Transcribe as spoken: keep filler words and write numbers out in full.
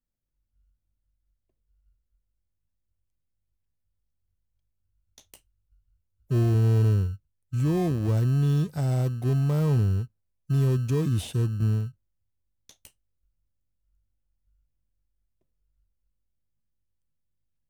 Oòrùn yóò wà ní aago márùn-ún ní ọjọ́ Ìṣẹ́gun.